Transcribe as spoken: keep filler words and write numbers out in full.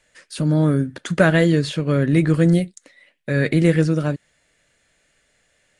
Sûrement euh, tout pareil sur euh, les greniers euh, et les réseaux de ravitaillement.